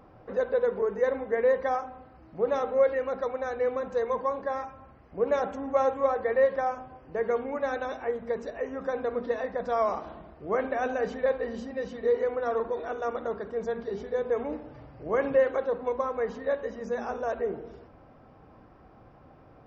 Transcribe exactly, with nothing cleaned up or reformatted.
jaddada godiyarmu gare ka, muna gode maka, muna neman taimakonka, muna tuba zuwa gare ka daga munanan aikace ayyukan da muke aikatawa, wanda Allah shiryar da shi shine shirye. Muna roƙon Allah madaukakin sarki ya shiryar da mu, wanda ya bata kuma ba mai shiryar da shi sai Allah din.